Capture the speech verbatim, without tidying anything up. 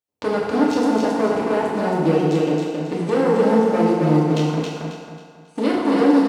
Полотно сейчас такое прекрасное убежище, сделал ему свою комнатушку. Сверху дома